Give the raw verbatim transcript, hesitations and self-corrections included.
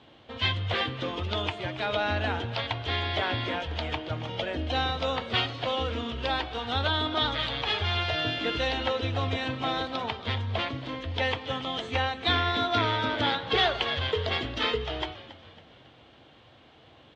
Esto no se acabará, ya que aquí estamos prestados por un rato nada más. Yo te lo digo, mi hermano, que esto no se acabará.